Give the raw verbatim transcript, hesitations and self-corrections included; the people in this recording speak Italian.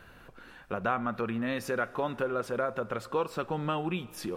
La dama torinese racconta la serata trascorsa con Maurizio,